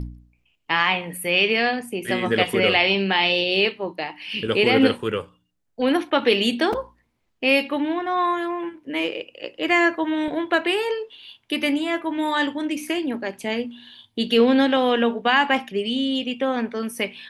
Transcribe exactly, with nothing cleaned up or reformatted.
Ah, ¿en serio? Sí, Sí, somos te lo casi de la juro, misma época. te lo juro, te lo Eran juro. unos papelitos, eh, como uno, un- eh, era como un papel que tenía como algún diseño, ¿cachai? Y que uno lo, lo ocupaba para escribir y todo. Entonces,